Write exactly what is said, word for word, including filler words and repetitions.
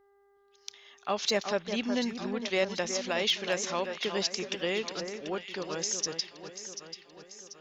Auf der verbliebenen Glut werden das Fleisch für das Hauptgericht gegrillt und Brot geröstet.